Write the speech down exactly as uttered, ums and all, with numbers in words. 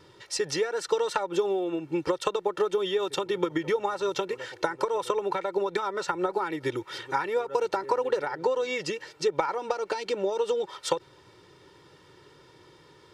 से जीआरएस कर जो प्रच्छद पटर जो ये अच्छा वीडियो महाशय अच्छा तांकर असल मुखाटा को आम सामना को आनीलु आने गोटे राग रही बारंबार कहीं मोर जो